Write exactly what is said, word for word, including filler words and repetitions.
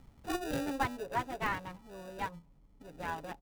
พรุ่งนี้เป็นวันหยุดราชการนะรู้ยังหยุดยาวด้วย